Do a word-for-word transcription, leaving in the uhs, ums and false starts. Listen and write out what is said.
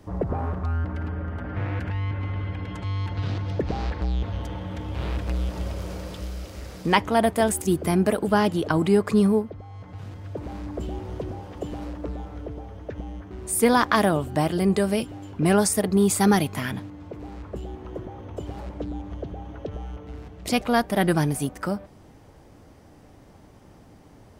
Nakladatelství Tembr uvádí audioknihu Sila a Rolf Berlindovi Milosrdný Samaritán. Překlad Radovan Zítko.